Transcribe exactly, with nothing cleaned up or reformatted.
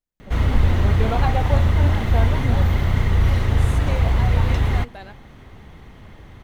Yo los haya puesto para cantarlos, no.